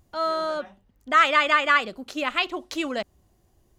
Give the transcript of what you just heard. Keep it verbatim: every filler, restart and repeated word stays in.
เออได้ได้ได้ได้เดี๋ยวกูเคลียร์ให้ทุกคิวเลย